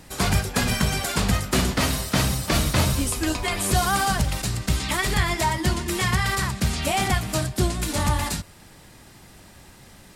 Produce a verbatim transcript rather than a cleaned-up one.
Disfruta el sol, ama la luna, que la fortuna